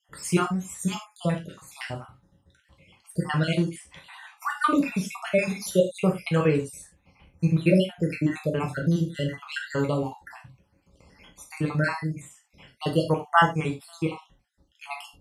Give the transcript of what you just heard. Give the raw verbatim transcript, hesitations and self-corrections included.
acción siempre apreciada. Finalmente, fue como que inició para él su acción genovés, inmigrante de la familia de la Alaska. Stella Maris, la que acompaña y guía